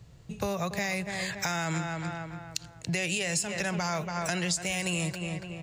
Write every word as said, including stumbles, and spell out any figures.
people, okay? Um, there, yeah, something about understanding and